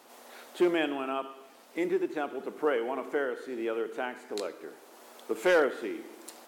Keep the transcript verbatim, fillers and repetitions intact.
Two men went up into the temple to pray, one a Pharisee, the other a tax collector. The Pharisee